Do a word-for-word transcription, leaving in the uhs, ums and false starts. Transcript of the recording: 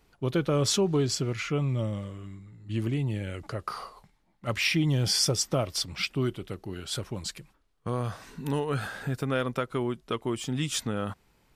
Вот это особое совершенно явление, как общение со старцем. Что это такое с Афонским? А, ну, это, наверное, такое, такое очень личное.